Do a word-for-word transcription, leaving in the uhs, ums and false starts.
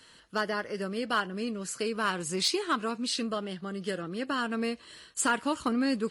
و در ادامه برنامه نسخه ورزشی همراه میشیم با مهمان گرامی برنامه، سرکار خانم دکتر